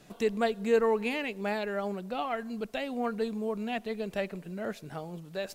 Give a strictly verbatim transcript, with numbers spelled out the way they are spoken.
They'd make good organic matter on a garden, but they want to do more than that. They're going to take them to nursing homes, but that's